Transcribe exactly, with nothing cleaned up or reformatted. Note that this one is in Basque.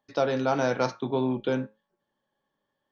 lana erraztuko duten